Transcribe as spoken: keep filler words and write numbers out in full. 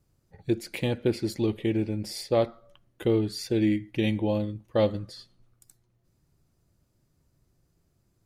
Its campus is located in Sokcho City, Gangwon Province.